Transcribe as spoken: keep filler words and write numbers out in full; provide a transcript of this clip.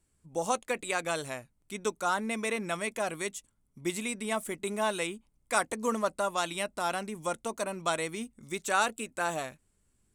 ਬਹੁਤ ਘਟੀਆ ਗੱਲ ਹੈ ਕਿ ਦੁਕਾਨ ਨੇ ਮੇਰੇ ਨਵੇਂ ਘਰ ਵਿੱਚ ਬਿਜਲੀ ਦੀਆਂ ਫਿਟਿੰਗਾਂ ਲਈ ਘੱਟ ਗੁਣਵੱਤਾ ਵਾਲੀਆਂ ਤਾਰਾਂ ਦੀ ਵਰਤੋਂ ਕਰਨ ਬਾਰੇ ਵੀ ਵਿਚਾਰ ਕੀਤਾ ਹੈ।